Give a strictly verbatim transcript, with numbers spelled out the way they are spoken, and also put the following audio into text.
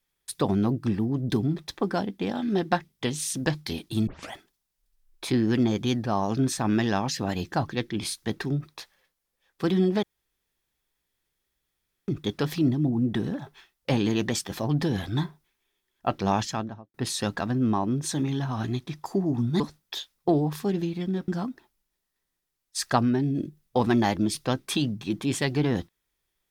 stånd og glo dumt på Gardia med Bertes bøtte i norden. Turen ned i dalen sammen med Lars var ikke akkurat lystbetont, for hun ventet å finne moren død, eller i beste fall døende. At Lars hadde hatt besøk av en mann som ville ha henne til kone, godt og forvirrende gang. Skammen over nærmest å ha tigget i seg grøt